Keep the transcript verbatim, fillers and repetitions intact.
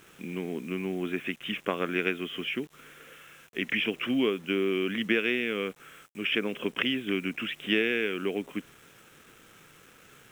nos, de nos effectifs par les réseaux sociaux. Et puis surtout euh, de libérer euh, nos chefs d'entreprise de tout ce qui est le recrutement.